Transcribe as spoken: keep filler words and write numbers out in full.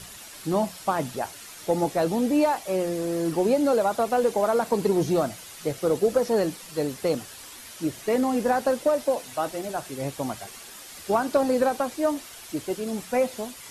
no falla. Como que algún día el gobierno le va a tratar de cobrar las contribuciones. Despreocúpese del, del tema. Si usted no hidrata el cuerpo, va a tener acidez estomacal. ¿Cuánto es la hidratación? Si usted tiene un peso